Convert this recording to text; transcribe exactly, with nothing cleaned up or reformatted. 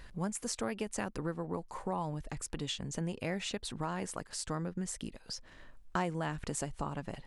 Once the story gets out, the river will crawl with expeditions, and the airships rise like a storm of mosquitoes. I laughed as I thought of it.